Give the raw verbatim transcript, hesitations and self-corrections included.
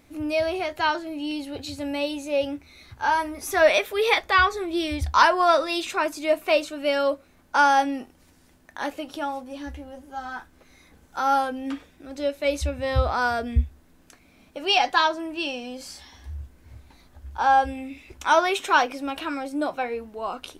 nearly hit a thousand views, which is amazing. Um, so if we hit a thousand views, I will at least try to do a face reveal. Um, I think y'all will be happy with that. Um, I'll do a face reveal. Um, if we hit a thousand views, um, I'll at least try because my camera is not very worky.